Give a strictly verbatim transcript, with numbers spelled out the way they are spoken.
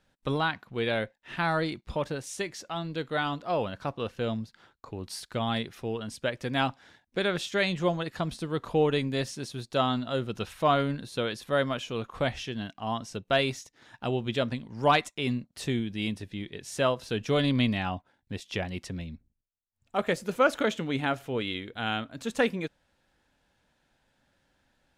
Black Widow, Harry Potter, Six Underground, oh, and a couple of films called Skyfall and Spectre. Now, bit of a strange one when it comes to recording this. This was done over the phone, so it's very much sort of question and answer based, and we'll be jumping right into the interview itself. So joining me now, Miss Janny Tamim. Okay, so the first question we have for you, um, just taking a